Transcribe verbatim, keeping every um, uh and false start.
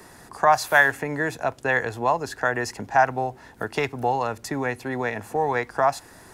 Crossfire fingers up there as well. This card is compatible or capable of two-way, three-way, and four-way cross.